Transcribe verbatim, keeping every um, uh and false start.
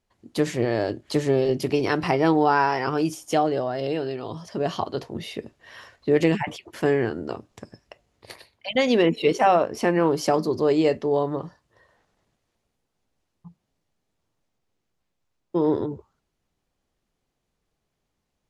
就是就是就给你安排任务啊，然后一起交流啊，也有那种特别好的同学，觉得这个还挺分人的。对，哎，那你们学校像这种小组作业多吗？嗯嗯